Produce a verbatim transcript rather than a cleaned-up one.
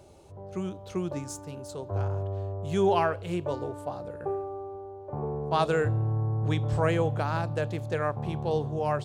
through, through these things, oh God. You are able, oh Father. Father, we pray, oh God, that if there are people who are